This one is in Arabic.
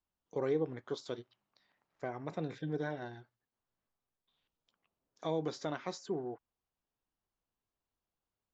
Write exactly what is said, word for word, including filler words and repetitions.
قريبة من القصة دي. فعامةً الفيلم ده آه، بس أنا حاسّه